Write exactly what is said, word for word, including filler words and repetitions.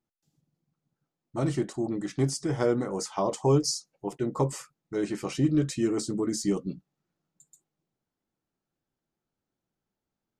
Manche trugen geschnitzte Helme aus Hartholz auf dem Kopf, welche verschiedene Tiere symbolisierten.